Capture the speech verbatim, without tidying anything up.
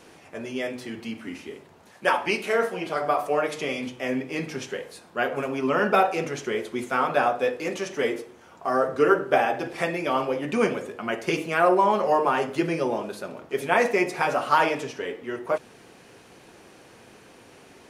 and the yen to depreciate. Now, be careful when you talk about foreign exchange and interest rates, right? When we learned about interest rates, we found out that interest rates are good or bad depending on what you're doing with it. Am I taking out a loan or am I giving a loan to someone? If the United States has a high interest rate, your question